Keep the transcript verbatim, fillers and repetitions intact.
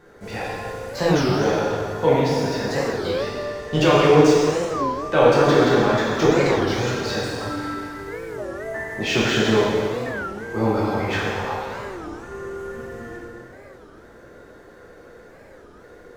别，参与数学报名死前再给我一天，你只要给我几分，待我将这个证完成，就可以找到凶手的线索。你是不是就不用跟红衣生活了？